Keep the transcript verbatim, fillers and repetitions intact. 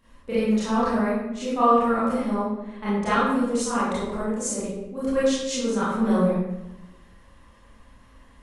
Bidding the child hurry, she followed her up the hill and down the other side to a part of the city with which she was not familiar.